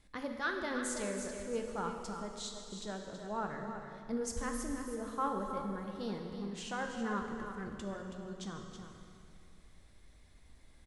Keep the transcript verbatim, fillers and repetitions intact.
I had gone downstairs at three o'clock to fetch the jug of water, and was passing through the hall with it in my hand when a sharp knock at the front door made me jump.